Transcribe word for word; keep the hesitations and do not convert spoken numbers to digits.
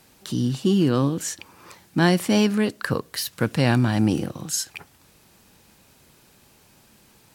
Key heels, my favorite cooks prepare my meals.